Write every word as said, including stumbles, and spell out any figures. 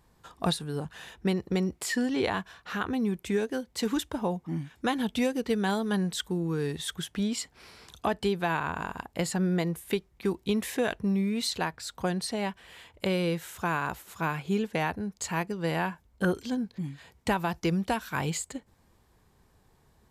og så videre. Men, men tidligere har man jo dyrket til husbehov. Mm. Man har dyrket det mad, man skulle, øh, skulle spise. Og det var, altså man fik jo indført nye slags grøntsager øh, fra, fra hele verden, takket være adelen. Mm. Der var dem, der rejste.